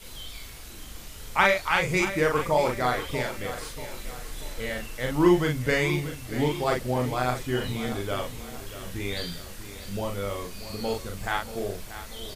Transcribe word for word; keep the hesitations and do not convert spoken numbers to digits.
I, I hate to ever call a guy a can't miss. And, and Ruben Bain looked like one last year, and he ended up being one of the most impactful